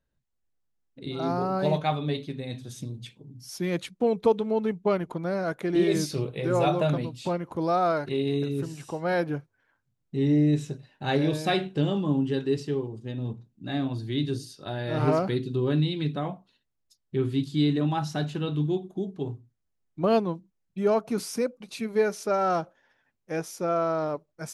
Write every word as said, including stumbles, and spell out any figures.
E bo- Ah, en- colocava meio que dentro, assim, tipo. sim, é tipo um Todo Mundo em Pânico, né? Aquele Isso, Deu a Louca no exatamente. Pânico lá, aquele filme de Isso. comédia. Isso. Aí o É, Saitama, um dia desse eu vendo, né, uns vídeos é, a aham. respeito do anime e tal, eu vi que ele é uma sátira do Goku, pô. Mano, pior que eu sempre tive essa, essa, essa